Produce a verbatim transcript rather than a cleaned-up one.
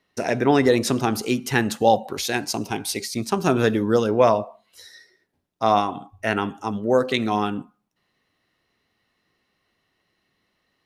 I've been only getting sometimes eight, ten, twelve percent, sometimes sixteen. Sometimes I do really well. Um, and I'm, I'm working on